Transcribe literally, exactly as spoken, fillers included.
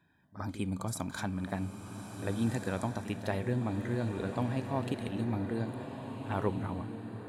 บางทีมันก็สำคัญเหมือนกันแล้วยิ่งถ้าเกิดเราต้องตัดสินใจเรื่องบางเรื่องหรือเราต้องให้ข้อคิดเห็นเรื่องบางเรื่องอารมณ์เราอะ